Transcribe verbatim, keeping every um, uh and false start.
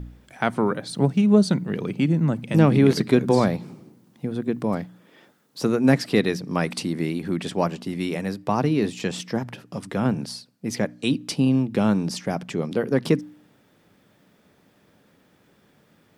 avarice. Well, he wasn't really. He didn't like. No, he was a good kids. boy. He was a good boy. So the next kid is Mike T V, who just watches T V, and his body is just strapped of guns. He's got eighteen guns strapped to him. They're, they're kids.